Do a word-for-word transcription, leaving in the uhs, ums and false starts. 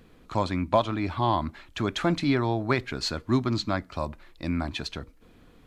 causing bodily harm to a twenty-year-old waitress at Rubens nightclub in Manchester.